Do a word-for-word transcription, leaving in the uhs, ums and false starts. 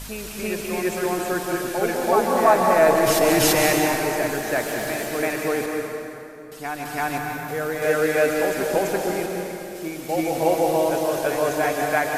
He just going first, put it over my head, and that intersection. Mandatory county, county areas, coastal community, mobile home, as well as manufacturing.